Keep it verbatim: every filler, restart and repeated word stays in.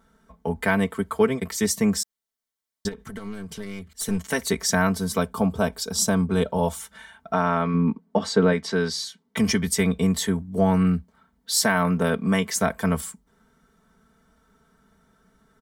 organic recording, existing predominantly synthetic sounds, and it's like complex assembly of um, oscillators contributing into one sound that makes that kind of